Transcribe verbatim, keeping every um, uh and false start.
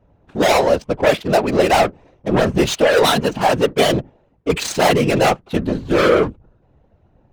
Well, that's the question that we laid out in Wednesday's Storylines. Has it been exciting enough to deserve